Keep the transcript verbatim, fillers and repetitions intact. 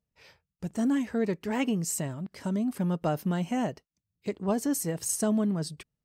But then I heard a dragging sound coming from above my head. It was as if someone was